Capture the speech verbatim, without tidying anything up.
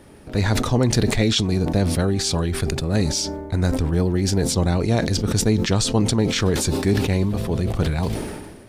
They have commented occasionally that they're very sorry for the delays, and that the real reason it's not out yet is because they just want to make sure it's a good game before they put it out.